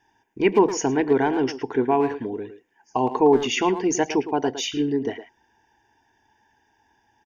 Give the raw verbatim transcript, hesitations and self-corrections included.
Niebo od samego rana już pokrywały chmury, a około dziesiątej zaczął padać silny deszcz.